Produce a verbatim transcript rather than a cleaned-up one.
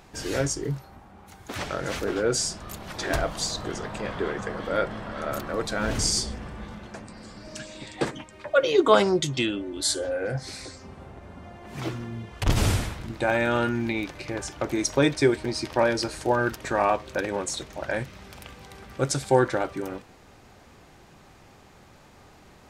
See, I see. I'm gonna play this. Taps, because I can't do anything with that. Uh, no attacks. What are you going to do, sir? Dionicus. Okay, he's played two, which means he probably has a four drop that he wants to play. What's a four drop you want to